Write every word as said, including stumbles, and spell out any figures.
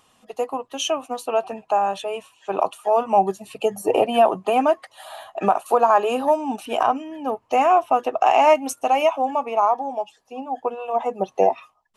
بتاكل وبتشرب، وفي نفس الوقت انت شايف الأطفال موجودين في كيدز اريا قدامك مقفول عليهم في أمن وبتاع، فتبقى قاعد مستريح وهما بيلعبوا ومبسوطين وكل واحد مرتاح.